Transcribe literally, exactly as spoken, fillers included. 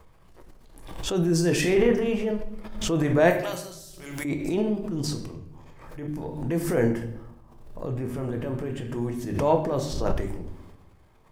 So this is a shaded region. So the back glasses will be in principle different or different the temperature to which the top glasses are taken.